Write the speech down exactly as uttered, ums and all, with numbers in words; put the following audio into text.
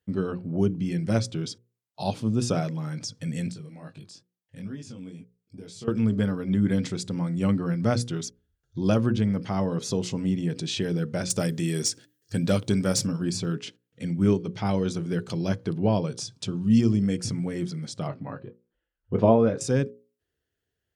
would-be investors off of the sidelines and into the markets. And recently, there's certainly been a renewed interest among younger investors leveraging the power of social media to share their best ideas, conduct investment research, and wield the powers of their collective wallets to really make some waves in the stock market. With all that said,